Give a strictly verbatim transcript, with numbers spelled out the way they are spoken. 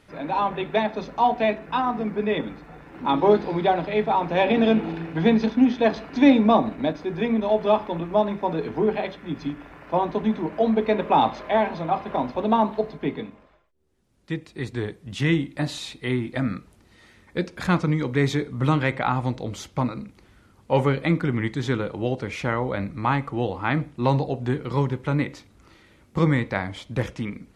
En de aanblik blijft als altijd adembenemend. Aan boord, om u daar nog even aan te herinneren, bevinden zich nu slechts twee man met de dwingende opdracht om de bemanning van de vorige expeditie van een tot nu toe onbekende plaats ergens aan de achterkant van de maan op te pikken. Dit is de J S A M. Het gaat er nu op deze belangrijke avond om spannen. Over enkele minuten zullen Walter Sharrow en Mike Wollheim landen op de rode planeet. Prometheus dertien.